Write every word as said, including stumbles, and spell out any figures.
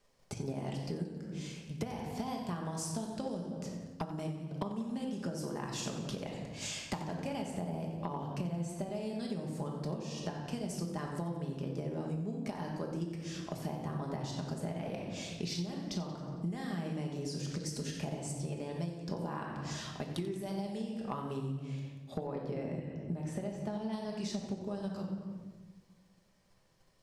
nyertünk, de feltámasztatott, ami megigazoláson kért. Tehát a kereszterej, a keresztereje nagyon fontos, de a kereszt után van még egy erő, ami munkálkodik a feltámadásnak az ereje. És nem csak ne állj meg Jézus Krisztus keresztjénél, menj tovább a győzelemig, ami, hogy megszerezte a halálnak és a pokolnak a